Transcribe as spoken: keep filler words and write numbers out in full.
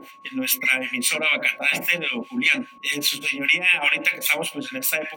en nuestra emisora Bacatá Estéreo, Julián. Eh, su señoría, ahorita que estamos pues en esta época